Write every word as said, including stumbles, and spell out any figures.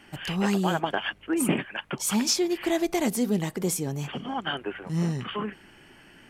とはいえまだまだ暑いんだなと。先週に比べたらずいぶん楽ですよね。そうなんですよ、うん、本当そういう